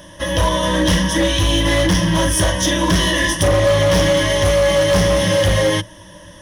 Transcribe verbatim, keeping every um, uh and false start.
Dreaming on such a winter's day.